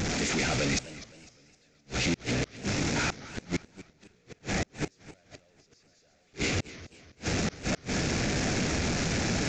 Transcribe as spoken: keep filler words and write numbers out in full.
if we have anything.